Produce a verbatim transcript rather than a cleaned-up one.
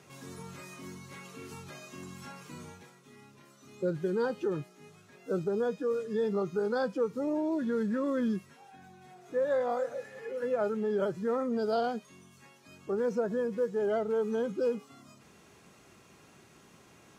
El penachos. El penacho, y en los penachos, uy, uy, uy. Qué admiración me da con esa gente que ya realmente